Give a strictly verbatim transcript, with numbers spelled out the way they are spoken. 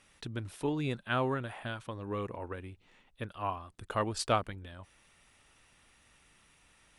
It had been fully an hour and a half on the road already, and ah, the car was stopping now.